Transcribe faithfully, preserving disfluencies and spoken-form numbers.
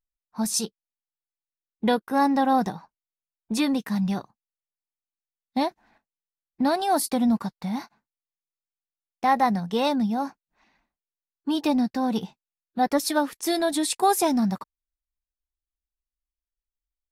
星。ロックアンドロード。準備完了。え？何をしてるのかって？ただのゲームよ。見ての通り、私は普通の女子高生なんだから。